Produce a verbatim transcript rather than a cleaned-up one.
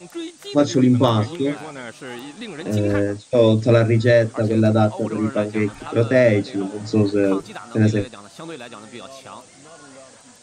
faccio l'impasto, eh, ho tutta la ricetta, quella adatta per i pancake proteici, non so se, se ne sei.